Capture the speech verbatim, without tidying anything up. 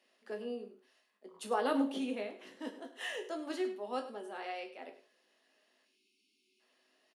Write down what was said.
कहीं ज्वालामुखी है तो मुझे बहुत मज़ा आया ये कैरेक्टर